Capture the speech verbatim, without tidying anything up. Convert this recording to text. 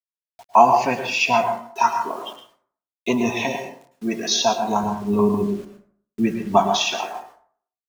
Alfred shot tacklers in the head with a shotgun loaded with buckshot.